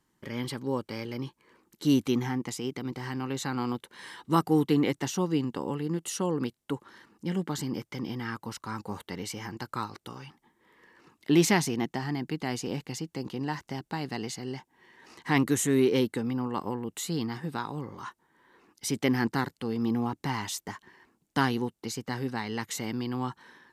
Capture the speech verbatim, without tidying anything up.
Reensä vuoteelleni. Kiitin häntä siitä, mitä hän oli sanonut. Vakuutin, että sovinto oli nyt solmittu ja lupasin, etten enää koskaan kohtelisi häntä kaltoin. Lisäsin, että hänen pitäisi ehkä sittenkin lähteä päivälliselle. Hän kysyi, eikö minulla ollut siinä hyvä olla. Sitten hän tarttui minua päästä, taivutti sitä hyväilläkseen minua,